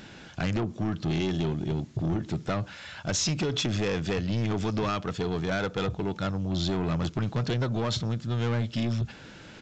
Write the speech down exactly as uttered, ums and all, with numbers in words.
Ainda eu curto ele, eu, eu curto e tal. Assim que eu tiver velhinho, eu vou doar para a Ferroviária para ela colocar no museu lá. Mas por enquanto eu ainda gosto muito do meu arquivo.